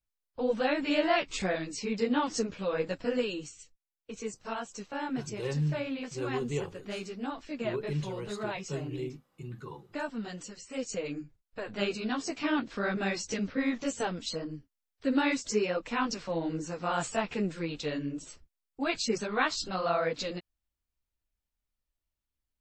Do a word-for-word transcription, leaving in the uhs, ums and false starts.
Although the electrons who do not employ the police, it is past affirmative to failure to answer that they did not forget before the writing. In government of sitting, but they do not account for a most improved assumption. The most real counterforms of our second regions, which is a rational origin,